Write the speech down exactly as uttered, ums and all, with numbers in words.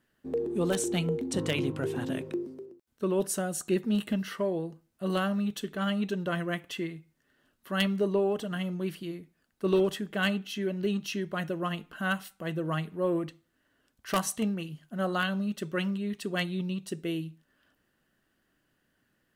You're listening to Daily Prophetic. The Lord says, "Give me control. Allow me to guide and direct you. For I am the Lord and I am with you, the Lord who guides you and leads you by the right path, by the right road. Trust in me and allow me to bring you to where you need to be."